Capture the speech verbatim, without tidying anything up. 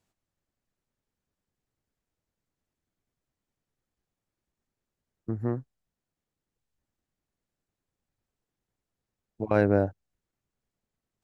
Hı hı. Vay be.